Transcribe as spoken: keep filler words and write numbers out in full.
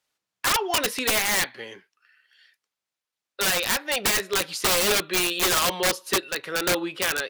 I want to see that happen. Like, I think that's, like you said, it'll be, you know, almost to, like, because I know we kind of,